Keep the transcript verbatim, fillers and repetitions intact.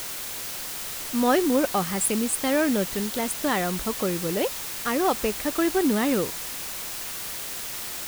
মই মোৰ অহা ছেমিষ্টাৰৰ নতুন ক্লাছটো আৰম্ভ কৰিবলৈ আৰু অপেক্ষা কৰিব নোৱাৰোঁ!